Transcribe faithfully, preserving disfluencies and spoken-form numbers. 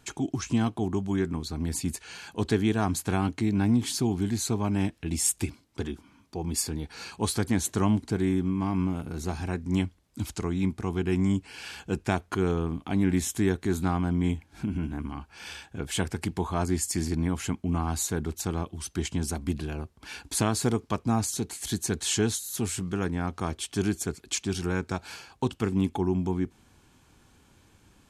Už nějakou dobu jednou za měsíc otevírám stránky, na nichž jsou vylisované listy, tedy pomyslně. Ostatně strom, který mám zahradně v trojím provedení, tak ani listy, jak je známe my, nemá. Však taky pochází z ciziny, ovšem u nás se docela úspěšně zabydlel. Psal se rok patnáct set třicet šest, což byla nějaká čtyřicet čtyři léta od první Kolumbovy